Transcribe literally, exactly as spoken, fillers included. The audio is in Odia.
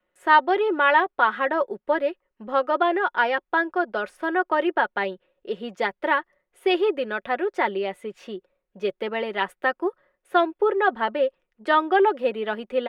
ସାବରିମାଳା ପାହାଡ଼ ଉପରେ ଭଗବାନ ଆୟାପ୍ପାଙ୍କ ଦର୍ଶନ କରିବା ପାଇଁ ଏହି ଯାତ୍ରା ସେହି ଦିନଠାରୁ ଚାଲି ଆସିଛି, ଯେତେବେଳେ ରାସ୍ତାକୁ ସମ୍ପୂର୍ଣ୍ଣ ଭାବେ ଜଙ୍ଗଲ ଘେରି ରହିଥିଲା ।